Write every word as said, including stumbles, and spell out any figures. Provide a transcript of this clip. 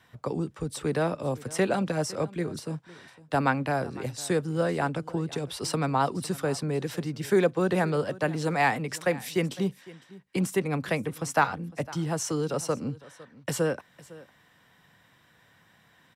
går ud på Twitter og fortæller om deres oplevelser. Der er mange, der ja, søger videre i andre kodejobs, og som er meget utilfredse med det, fordi de føler både det her med, at der ligesom er en ekstremt fjendtlig indstilling omkring dem fra starten, at de har siddet og sådan, altså...